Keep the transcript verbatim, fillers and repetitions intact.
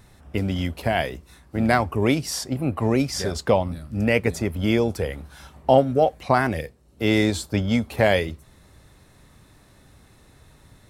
in the U K. I mean, now Greece, even Greece yeah. has gone yeah. negative yeah. yielding. On what planet is the U K